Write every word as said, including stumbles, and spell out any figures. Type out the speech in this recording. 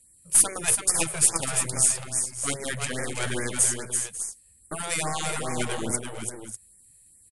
some of the toughest times on your journey, whether it's early on or whether it was